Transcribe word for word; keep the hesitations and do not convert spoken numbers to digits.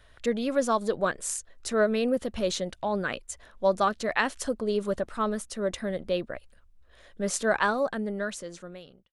Doctor D resolved at once to remain with the patient all night, while Doctor F took leave with a promise to return at daybreak. Mister L and the nurses remained.